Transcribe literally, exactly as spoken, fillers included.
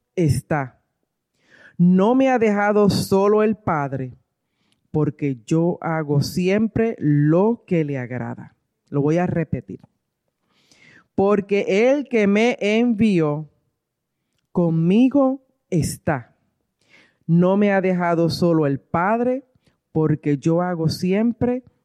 está. No me ha dejado solo el Padre, porque yo hago siempre lo que le agrada. Lo voy a repetir. Porque el que me envió conmigo está. No me ha dejado solo el Padre, porque yo hago siempre